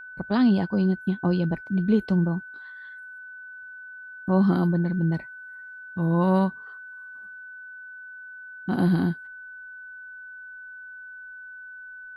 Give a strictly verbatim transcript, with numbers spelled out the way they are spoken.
ke Pelangi aku ingatnya. Oh iya berarti di Belitung dong. Oh heeh, bener-bener. Oh heeh, heeh.